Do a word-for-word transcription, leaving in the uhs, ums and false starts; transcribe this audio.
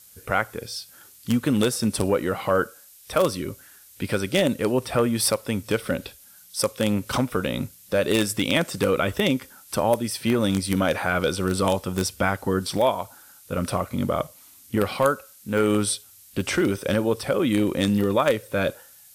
practice. You can listen to what your heart tells you, because again, it will tell you something different, something comforting that is the antidote, I think, to all these feelings you might have as a result of this backwards law that I'm talking about. Your heart knows the truth, and it will tell you in your life that